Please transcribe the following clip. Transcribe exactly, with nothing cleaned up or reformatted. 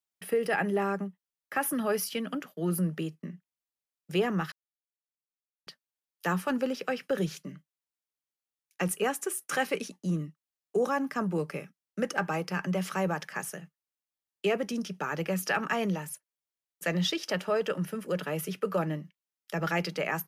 Filteranlagen, Kassenhäuschen und Rosenbeeten. Wer macht das? Davon will ich euch berichten. Als erstes treffe ich ihn, Orhan Kamburke, Mitarbeiter an der Freibadkasse. Er bedient die Badegäste am Einlass. Seine Schicht hat heute um fünf Uhr dreißig begonnen. Da bereitet er erst